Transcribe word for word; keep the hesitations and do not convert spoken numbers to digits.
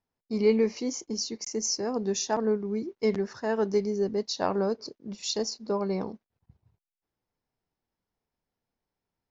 Il est le fils et successeur de Charles-Louis et le frère d'Élisabeth-Charlotte, duchesse d'Orléans.